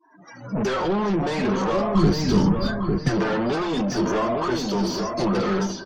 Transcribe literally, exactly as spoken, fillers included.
They're only made of rock crystals, and there are millions of rock crystals in the Earth.